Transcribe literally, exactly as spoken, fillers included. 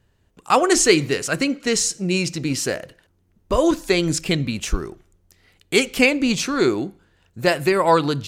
I want to say this. I think this needs to be said. Both things can be true. It can be true that there are leg-